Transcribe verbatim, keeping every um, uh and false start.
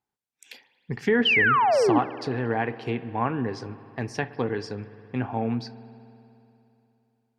McPherson sought to eradicate modernism and secularism in homes